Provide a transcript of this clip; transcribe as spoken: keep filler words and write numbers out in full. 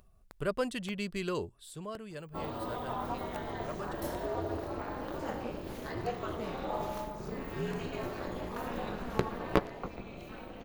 ప్రపంచ జిడిపిలో సుమారు ఎనభై ఐదు శాతానికి ప్రపంచ